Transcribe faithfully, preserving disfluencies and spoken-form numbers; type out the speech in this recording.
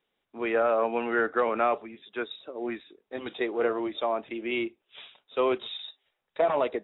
we uh, when we were growing up, we used to just always imitate whatever we saw on T V. So it's kind of like a